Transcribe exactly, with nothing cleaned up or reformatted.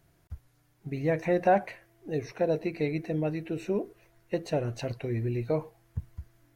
Bilaketak euskaratik egiten badituzu, ez zara txarto ibiliko.